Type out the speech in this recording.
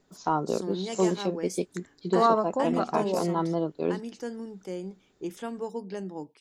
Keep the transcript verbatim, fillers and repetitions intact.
sağlıyoruz. Son Ulaşabilecek cido sokaklarına karşı önlemler alıyoruz. Hamilton Mountain et Flamborough Glenbrook.